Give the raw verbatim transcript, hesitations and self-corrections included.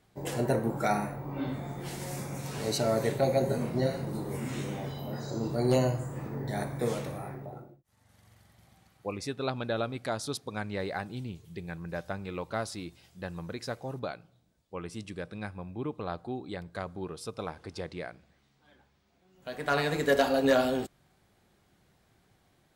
kan terbuka. Yang saya khawatirkan kan takutnya penumpangnya jatuh atau apa. Polisi telah mendalami kasus penganiayaan ini dengan mendatangi lokasi dan memeriksa korban. Polisi juga tengah memburu pelaku yang kabur setelah kejadian. Kita lihat kita tak lanjut.